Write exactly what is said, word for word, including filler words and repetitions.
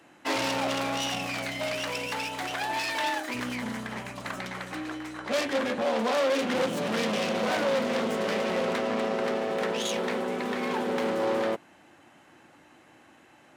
Thank you, people. Where are you screaming? Where are you screaming?